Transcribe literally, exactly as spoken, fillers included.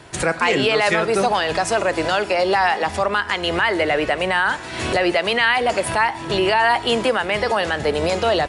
Ahí ¿no la hemos visto con el caso del retinol, que es la, la forma animal de la vitamina A. La vitamina A es la que está ligada íntimamente con el mantenimiento de la